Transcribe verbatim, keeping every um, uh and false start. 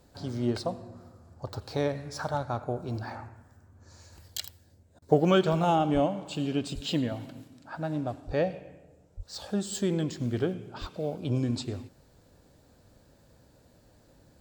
하기 위해서 어떻게 살아가고 있나요? 복음을 전하며 진리를 지키며 하나님 앞에 설 수 있는 준비를 하고 있는지요?